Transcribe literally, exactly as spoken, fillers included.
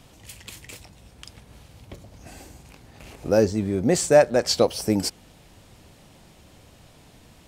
For those of you who have missed that, that stops things